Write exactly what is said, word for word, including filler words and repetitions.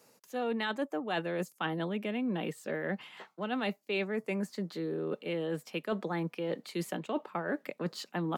So now that the weather is finally getting nicer, one of my favorite things to do is take a blanket to Central Park, which I'm